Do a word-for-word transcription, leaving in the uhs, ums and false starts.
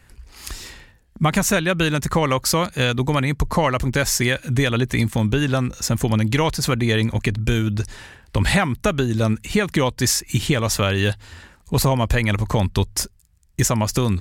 Man kan sälja bilen till Carla också. Då går man in på carla punkt se, delar lite info om bilen. Sen får man en gratis värdering och ett bud. De hämtar bilen helt gratis i hela Sverige. Och så har man pengarna på kontot i samma stund.